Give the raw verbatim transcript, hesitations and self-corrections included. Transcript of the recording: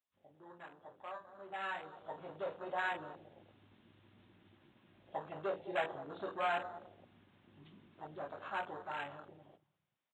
ผมดูหนังผมก็ไม่ได้ผมเห็นเด็กไม่ได้เลยผมเห็นเด็กทีไรผมรู้สึกว่าผมอยากจะฆ่าตัวตายครับ